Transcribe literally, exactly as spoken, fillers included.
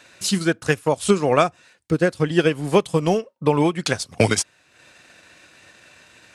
Si vous êtes très fort ce jour-là, peut-être lirez-vous votre nom dans le haut du classement. On est...